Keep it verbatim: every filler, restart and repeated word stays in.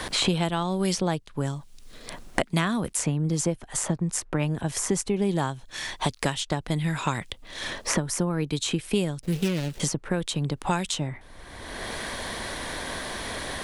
She had always liked Will, but now it seemed as if a sudden spring of sisterly love had gushed up in her heart. So sorry did she feel to hear of his approaching departure.